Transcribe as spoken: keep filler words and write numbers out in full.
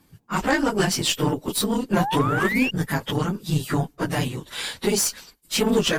А правило гласит, что руку целуют на том уровне, на котором ее подают. То есть, чем лучше